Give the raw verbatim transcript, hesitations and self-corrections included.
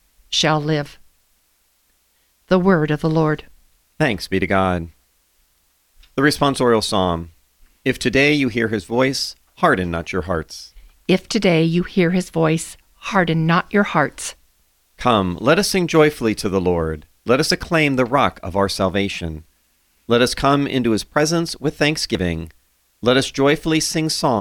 shall live. The word of the Lord. Thanks be to God. The responsorial psalm. If today you hear his voice, harden not your hearts. If today you hear his voice, harden not your hearts. Come, let us sing joyfully to the Lord. Let us acclaim the rock of our salvation. Let us come into his presence with thanksgiving. Let us joyfully sing songs